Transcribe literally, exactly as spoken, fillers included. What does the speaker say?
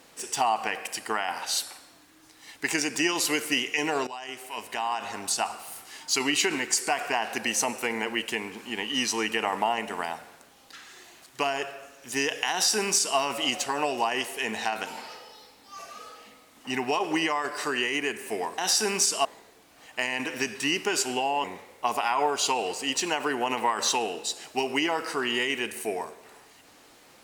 It's a topic to grasp because it deals with the inner life of God himself. So we shouldn't expect that to be something that we can, you know, easily get our mind around. But the essence of eternal life in heaven, you know, what we are created for, essence of, and the deepest longing of our souls, each and every one of our souls, what we are created for,